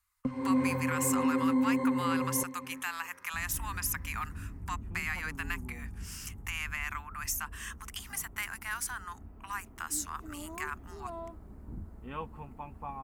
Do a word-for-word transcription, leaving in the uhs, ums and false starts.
Papin virassa olevalle, vaikka maailmassa toki tällä hetkellä ja Suomessakin on pappeja, joita näkyy T V-ruuduissa. Mutta ihmiset ei oikein osannut laittaa sua mihinkään muualle.